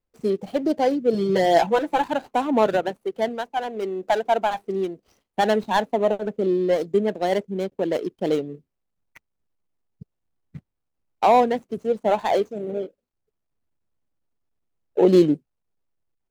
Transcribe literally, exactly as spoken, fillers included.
أنتِ تحبّي طيب ال هو أنا صراحة رُحتها مرّة، بس كان مثلًا من تلات، أربع سنين، فأنا مش عارفة برضك ال الدنيا اتغيّرت هناك والّا إيه الكلام؟ آه، ناس كتير صراحة قالت لي إن هي قولي لي.